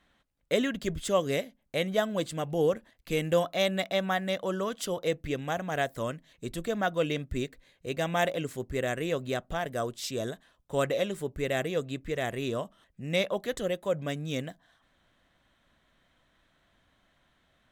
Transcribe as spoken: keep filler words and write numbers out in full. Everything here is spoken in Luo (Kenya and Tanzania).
Eliud Kipchoge en jang'wech mabor kendo en ema ne olocho e piem mar marathon e tuke mag Olimpik higa mar elufu piero ariyo gi apar gauchiel kod elufu piero ariyo gi piero ariyo. Ne oketo rekod manyien